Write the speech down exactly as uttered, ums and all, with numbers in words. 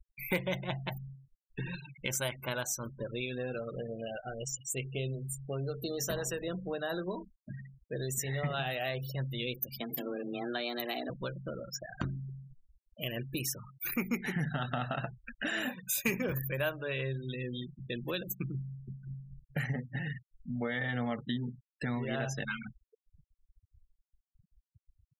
Esas escalas son terribles, bro. A veces es que podría optimizar ese tiempo en algo, pero si no, hay, hay gente, yo he visto gente durmiendo ahí en el aeropuerto, o sea, en el piso, sí, esperando el, el, el vuelo. Bueno, Martín, tengo ya. que ir a cenar.